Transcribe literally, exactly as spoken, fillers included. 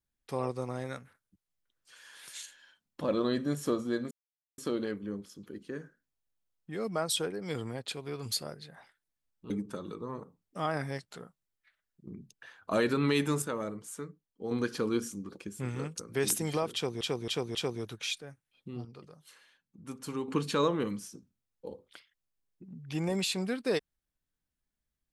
Thor'dan aynen. Paranoid'in sözlerini söyleyebiliyor musun peki? Yo, ben söylemiyorum ya, çalıyordum sadece. Gitarla değil mi? Aynen, elektro. Hmm. Iron Maiden sever misin? Onu da çalıyorsundur Hı kesin hı. zaten diye Wasting Love düşünüyorum. çalıyor, çalıyor, çalıyor, çalıyorduk işte. Hmm. Onda da. The Trooper çalamıyor musun? O. Dinlemişimdir de